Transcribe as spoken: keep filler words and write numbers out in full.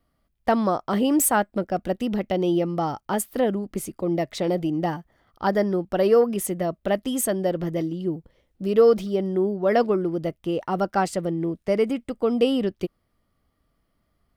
ತಮ್ಮ ಅಹಿಂಸಾತ್ಮಕ ಪ್ರತಿಭಟನೆಯೆಂಬ ಅಸ್ತ್ರ ರೂಪಿಸಿಕೊಂಡ ಕ್ಷಣದಿಂದ ಅದನ್ನು ಪ್ರಯೋಗಿಸಿದ ಪ್ರತೀ ಸಂದರ್ಭದಲ್ಲಿಯೂ ವಿರೋಧಿಯನ್ನೂ ಒಳಗೊಳ್ಳುವುದಕ್ಕೆ ಅವಕಾಶವನ್ನು ತೆರೆದಿಟ್ಟುಕೊಂಡೇ ಇರುತ್ತಿದ್ದರು.